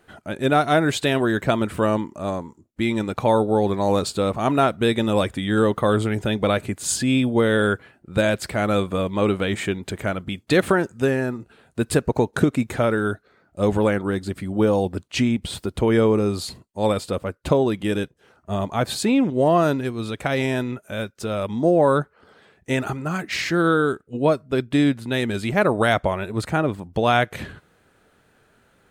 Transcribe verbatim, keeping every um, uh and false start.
and I, I understand where you're coming from, um, being in the car world and all that stuff. I'm not big into like the Euro cars or anything, but I could see where that's kind of a motivation to kind of be different than the typical cookie cutter overland rigs, if you will, the Jeeps, the Toyotas, all that stuff. I totally get it. Um, I've seen one, it was a Cayenne at uh, Moore, and I'm not sure what the dude's name is. He had a wrap on it. It was kind of black,